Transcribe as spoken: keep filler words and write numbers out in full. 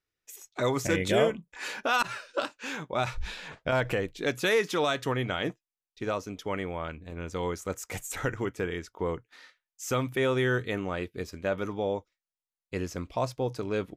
I almost there said June. Well, okay. Today is July twenty-ninth, twenty twenty-one. And as always, let's get started with today's quote. Some failure in life is inevitable. It is impossible to live